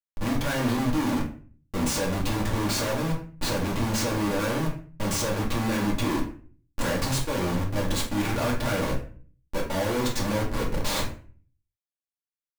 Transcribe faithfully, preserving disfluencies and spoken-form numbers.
U times U D in seventeen twenty-seven, seventeen seventy-nine, and seventeen ninety-two. France and Spain had disputed our title, but always to no purpose.